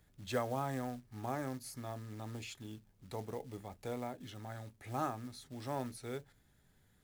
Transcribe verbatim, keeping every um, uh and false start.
działają, mając nam na myśli dobro obywatela i że mają plan służący